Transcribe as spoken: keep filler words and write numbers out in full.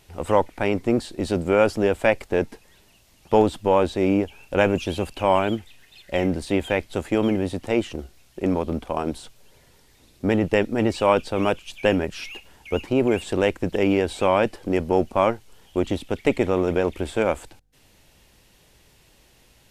of rock paintings is adversely affected both by the ravages of time and the effects of human visitation in modern times. Many, many sites are much damaged, but here we have selected a site near Bhopal, which is particularly well preserved.